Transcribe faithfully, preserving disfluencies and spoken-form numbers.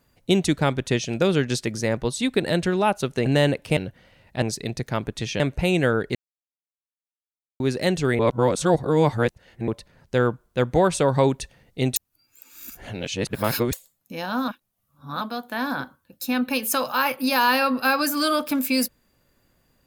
into competition. Those are just examples. You can enter lots of things and then can ends into competition. Campaigner who is entering their their borsorhot into. Yeah, how about that? A campaign. So I yeah I I was a little confused.